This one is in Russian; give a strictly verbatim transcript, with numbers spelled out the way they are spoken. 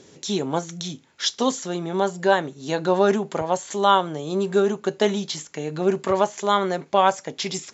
Какие мозги? Что своими мозгами? Я говорю православная, я не говорю католическая, я говорю православная Пасха через